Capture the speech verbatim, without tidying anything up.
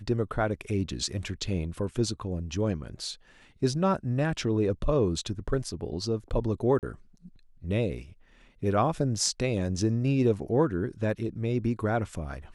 democratic ages entertain for physical enjoyments is not naturally opposed to the principles of public order. Nay, it often stands in need of order that it may be gratified.